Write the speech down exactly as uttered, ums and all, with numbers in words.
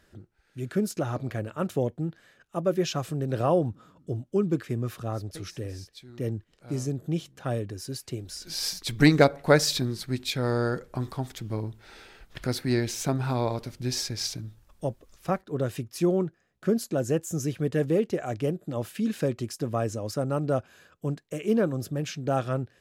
Wir Künstler haben keine Antworten, aber wir schaffen den Raum, um unbequeme Fragen zu stellen, denn wir sind nicht Teil des Systems. To bring up questions which are uncomfortable, because we are somehow out of this system. Ob Fakt oder Fiktion, Künstler setzen sich mit der Welt der Agenten auf vielfältigste Weise auseinander und erinnern uns Menschen daran,